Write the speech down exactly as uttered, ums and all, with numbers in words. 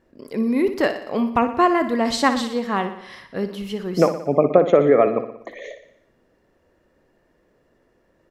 Mute, on ne parle pas là de la charge virale euh, du virus. Non, on ne parle pas de charge virale, non.